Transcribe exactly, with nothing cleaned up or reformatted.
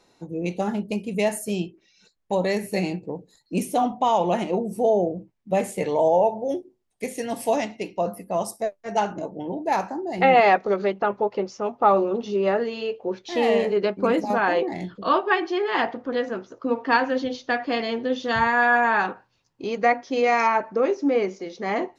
viu? Então a gente tem que ver assim, por exemplo, em São Paulo, o voo vai ser logo, porque se não for, a gente tem- pode ficar hospedado em algum lugar também, né? É, aproveitar um pouquinho de São Paulo, um dia ali, curtindo, e É, depois vai. exatamente. Ou vai direto, por exemplo, no caso a gente está querendo já ir daqui a dois meses, né?